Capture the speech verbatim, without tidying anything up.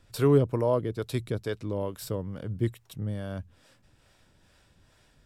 tror jag på laget. Jag tycker att det är ett lag som är byggt med